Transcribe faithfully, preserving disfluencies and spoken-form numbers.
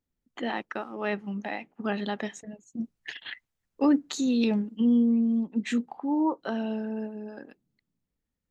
D'accord, ouais, bon, ben, courage à la personne aussi. Ok, hum, du coup, euh,